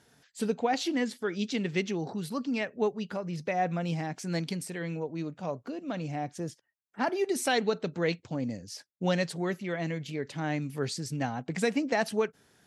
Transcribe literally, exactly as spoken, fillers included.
So the question is for each individual who's looking at what we call these bad money hacks and then considering what we would call good money hacks is, how do you decide what the break point is when it's worth your energy or time versus not? Because I think that's what